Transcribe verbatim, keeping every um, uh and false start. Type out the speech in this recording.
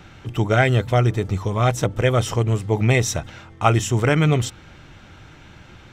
tugajanja kvalitetnih ovaca prevashodno zbog mesa, ali su vremenom